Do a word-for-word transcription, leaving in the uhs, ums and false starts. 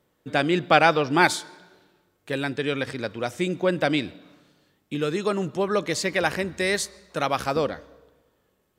cincuenta mil parados más que en la anterior legislatura, cincuenta mil. Y lo digo en un pueblo que sé que la gente es trabajadora.